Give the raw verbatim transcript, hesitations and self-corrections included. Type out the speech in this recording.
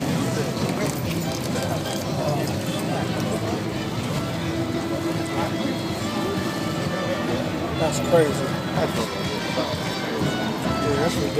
That's crazy. Yeah, that's ridiculous.